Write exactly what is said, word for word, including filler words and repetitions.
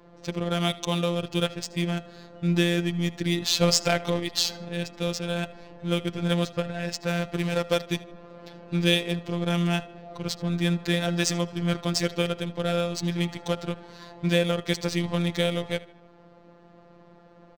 Este programa con la obertura festiva de Dmitri Shostakovich. Esto será lo que tendremos para esta primera parte del programa correspondiente al décimo primer concierto de la temporada dos mil veinticuatro de la Orquesta Sinfónica de Lojer.